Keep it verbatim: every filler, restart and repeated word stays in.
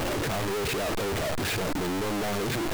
kahve fiyatları tartışıyor. Bundan daha iyi